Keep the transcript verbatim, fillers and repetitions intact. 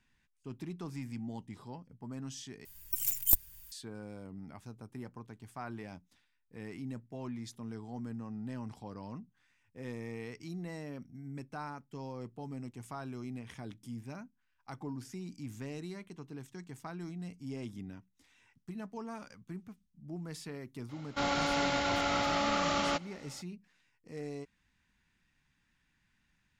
το τρίτο διδημότυχο, επομένως ε, αυτά τα τρία πρώτα κεφάλαια ε, είναι πόλεις των λεγόμενων νέων χωρών. Ε, είναι μετά το επόμενο κεφάλαιο είναι Χαλκίδα, ακολουθεί η Βέρεια και το τελευταίο κεφάλαιο είναι η Αίγινα. Πριν απ' όλα, πριν μπούμε σε και δούμε το εσύ ε,